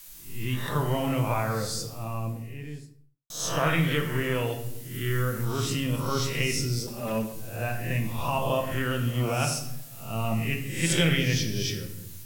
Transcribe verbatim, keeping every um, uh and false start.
the coronavirus. Um, it is starting to get real here, and we're seeing the first cases of that thing pop up here in the U S Um, it, it's going to be an issue this year.